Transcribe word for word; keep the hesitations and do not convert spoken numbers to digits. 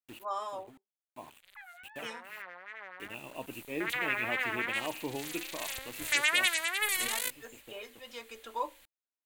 Wow. Ja. Ja. Genau, aber die Geldmenge hat sich eben auch verhundertfacht. Das ist das, das, das, das, das Geld wird ja gedruckt